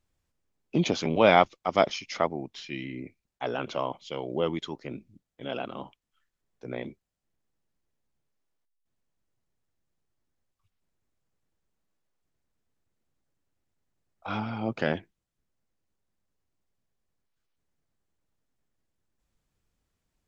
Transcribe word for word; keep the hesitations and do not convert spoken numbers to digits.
Interesting. Where I've I've actually traveled to Atlanta. So where are we talking in Atlanta? The name. Ah, okay.